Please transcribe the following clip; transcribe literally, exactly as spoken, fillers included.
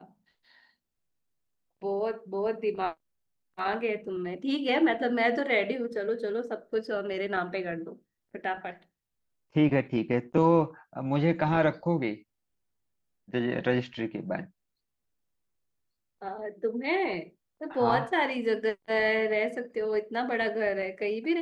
बहुत बहुत दिमाग है तुम में। ठीक है, मतलब मैं तो रेडी हूँ, चलो चलो सब कुछ अ, मेरे नाम पे कर दो फटाफट। ठीक है ठीक है, तो अ, मुझे कहाँ रखोगे रजि- रजिस्ट्री के बाद? अ, तुम्हें तो बहुत हाँ। सारी जगह है, रह सकते हो, इतना बड़ा घर है, कहीं भी